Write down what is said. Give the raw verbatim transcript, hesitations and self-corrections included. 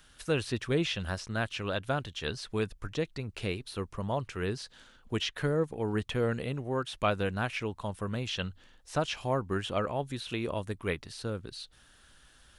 Their situation has natural advantages with projecting capes or promontories which curve or return inwards by their natural conformation. Such harbors are obviously of the greatest service.